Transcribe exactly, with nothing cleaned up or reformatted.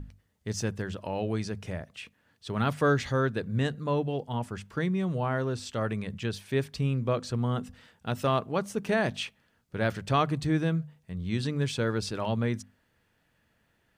It's that there's always a catch. So when I first heard that Mint Mobile offers premium wireless starting at just fifteen bucks a month, I thought, what's the catch? But after talking to them and using their service, it all made sense.